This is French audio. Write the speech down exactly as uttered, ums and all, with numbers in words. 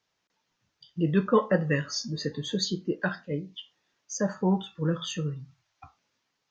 Les deux camps adverses de cette société archaïque s'affrontent pour leur survie.